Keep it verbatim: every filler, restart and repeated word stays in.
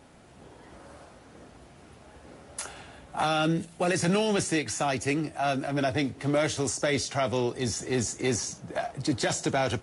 Um, well, it's enormously exciting. Um, I mean, I think commercial space travel is is is uh, just about a